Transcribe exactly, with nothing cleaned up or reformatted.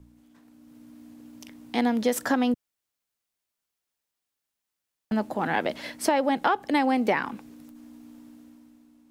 And I'm just coming in the corner of it. So I went up and I went down.